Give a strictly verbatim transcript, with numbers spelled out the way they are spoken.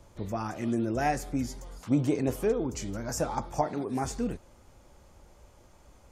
provide. And then the last piece, we get in the field with you. Like I said, I partner with my students.